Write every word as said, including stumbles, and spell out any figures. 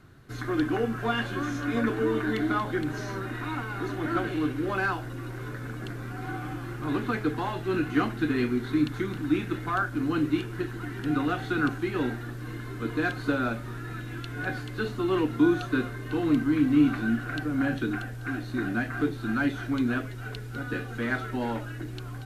For the Golden Flashes and the Bowling Green Falcons. This one comes with one out. Well, it looks like the ball's going to jump today. We've seen two leave the park and one deep hit into left center field. But that's uh, that's just a little boost that Bowling Green needs. And as I mentioned, you see, it puts a nice swing. That got that fastball